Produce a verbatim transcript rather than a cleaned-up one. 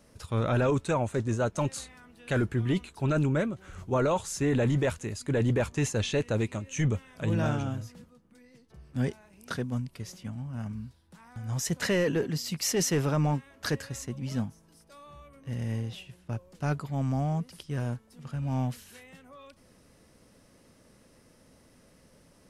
Être à la hauteur en fait des attentes qu'a le public, qu'on a nous-mêmes, ou alors c'est la liberté. Est-ce que la liberté s'achète avec un tube à l'image? Oui, très bonne question. Euh, non, c'est très, le, le succès, c'est vraiment très très séduisant. Et je vois pas grand monde qui a vraiment